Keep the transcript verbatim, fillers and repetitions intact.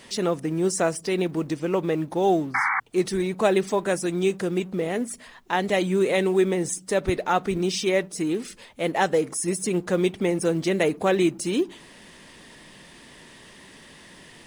of the new Sustainable Development Goals. It will equally focus on new commitments under U N Women's Step It Up initiative and other existing commitments on gender equality.